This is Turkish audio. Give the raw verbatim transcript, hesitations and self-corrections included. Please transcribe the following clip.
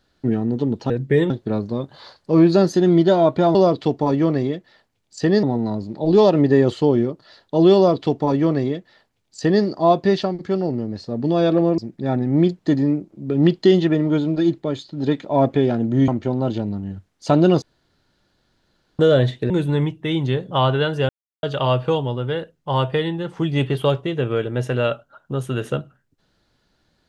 Anladın mı? Tak Benim biraz daha. O yüzden senin mide A P alıyorlar topa Yone'yi. Senin alman lazım. Alıyorlar mide Yasuo'yu. Alıyorlar topa Yone'yi. Senin A P şampiyon olmuyor mesela. Bunu ayarlaman lazım. Yani mid dediğin mid deyince benim gözümde ilk başta direkt A P yani büyük şampiyonlar canlanıyor. Sende nasıl? de aynı şekilde. Gözünde mid deyince A D'den ziyade sadece A P olmalı ve A P'nin de full D P S olarak değil de böyle mesela nasıl desem